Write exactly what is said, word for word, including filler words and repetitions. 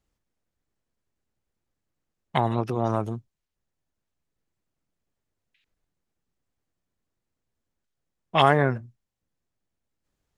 Anladım, anladım. Aynen.